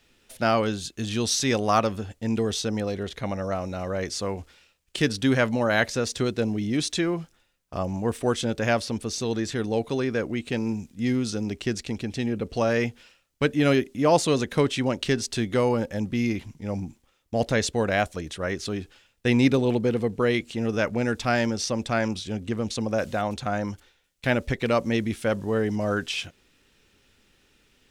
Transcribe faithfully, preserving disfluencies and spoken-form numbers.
now is is you'll see a lot of indoor simulators coming around now, right? So kids do have more access to it than we used to. Um, we're fortunate to have some facilities here locally that we can use and the kids can continue to play. But, you know, you also as a coach, you want kids to go and be, you know, multi-sport athletes, right? So they need a little bit of a break. You know, that winter time is sometimes, you know, give them some of that downtime, kind of pick it up maybe February, March.